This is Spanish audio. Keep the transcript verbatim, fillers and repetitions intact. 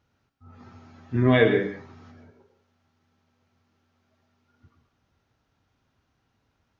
nueve